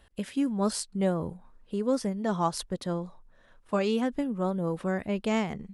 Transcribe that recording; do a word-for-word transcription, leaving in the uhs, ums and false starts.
If you must know, he was in the hospital, for he had been run over again.